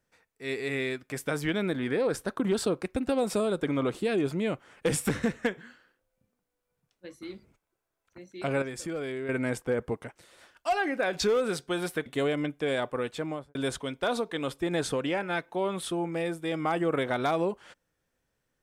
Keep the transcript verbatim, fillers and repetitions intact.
eh, eh, que estás viendo en el video. Está curioso. ¿Qué tanto ha avanzado la tecnología? Dios mío. Este... Pues sí. sí, sí Agradecido justo. de vivir en esta época. Hola, ¿qué tal, chicos? Después de este que obviamente aprovechemos el descuentazo que nos tiene Soriana con su mes de mayo regalado.